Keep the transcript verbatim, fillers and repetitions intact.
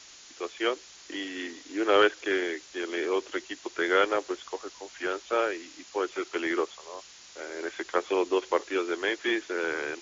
situación. Y, y una vez que, que el otro equipo te gana, pues coge confianza y, y puede ser peligroso, ¿no? Eh, en ese caso, dos partidos de Memphis, eh,